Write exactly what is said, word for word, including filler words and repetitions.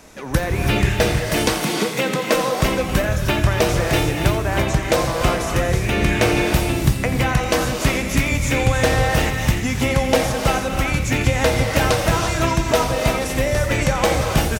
Ready? In the road with the best of friends, and you know that you're gonna rock steady. Ain't gotta listen to your teacher when you get wasted by the beach again. You got Valley Home pumping in your stereo.